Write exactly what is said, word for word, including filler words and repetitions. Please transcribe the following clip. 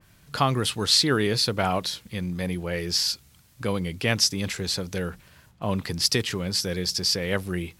Congress were serious about, in many ways, going against the interests of their own constituents, that is to say, every